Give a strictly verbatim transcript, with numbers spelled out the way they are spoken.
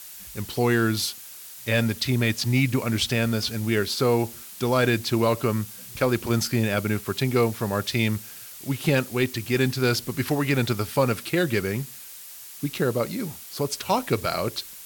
Employers and the teammates need to understand this, and we are so delighted to welcome Kelly Polinsky and Abhinu Fortingo from our team. We can't wait to get into this, but before we get into the fun of caregiving, we care about you. So let's talk about